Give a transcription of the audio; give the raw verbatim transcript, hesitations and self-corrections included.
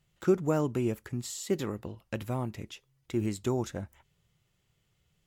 could well be of considerable advantage to his daughter